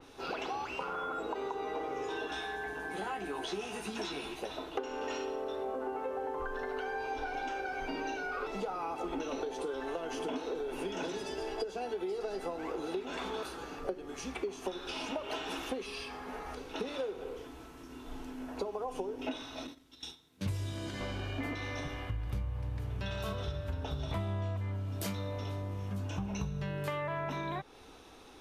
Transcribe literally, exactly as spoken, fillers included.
Radio zeven vier zeven. Ja, goedemiddag beste luistervrienden. Daar zijn we weer, wij van Link. En de muziek is van Smartfish. Heren, tel maar af hoor.